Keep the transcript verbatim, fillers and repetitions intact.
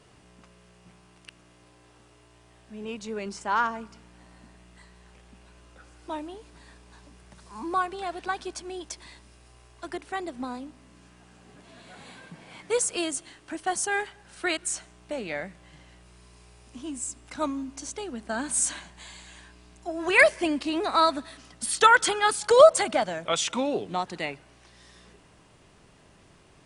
We need you inside. Marmee? Marmee, I would like you to meet a good friend of mine. This is Professor Fritz Bayer. He's come to stay with us. We're thinking of starting a school together. A school? Not today.